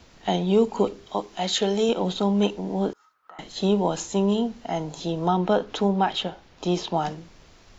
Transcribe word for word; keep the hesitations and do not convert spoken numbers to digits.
And you could actually also make note that he was singing and he mumbled too much this one.